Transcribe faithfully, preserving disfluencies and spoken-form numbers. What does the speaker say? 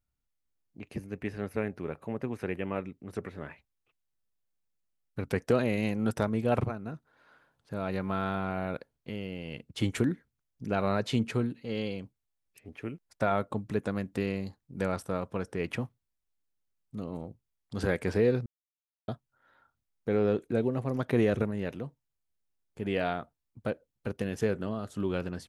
Y aquí es donde empieza nuestra aventura. ¿Cómo te gustaría llamar nuestro personaje? Perfecto. Eh, nuestra amiga rana se va a llamar eh, Chinchul. La rana Chinchul eh, ¿Chinchul? está completamente devastada por este hecho. No, no sabía qué hacer, ¿no? Pero de, de alguna forma quería remediarlo. Quería per- pertenecer, ¿no? A su lugar de